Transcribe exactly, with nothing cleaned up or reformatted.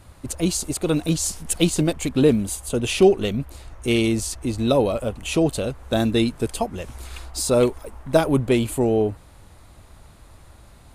it's as, it's got an as, it's asymmetric limbs. So the short limb is is lower, uh, shorter than the the top limb. So that would be for